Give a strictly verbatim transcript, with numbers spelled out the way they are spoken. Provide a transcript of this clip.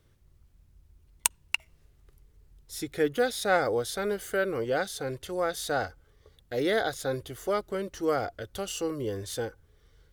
Sikadwasa a wɔsane frɛ no Yaa Asantewaa Sa a ɛyɛ Asantefo akwantu a ɛtɔ so mmiɛnsa.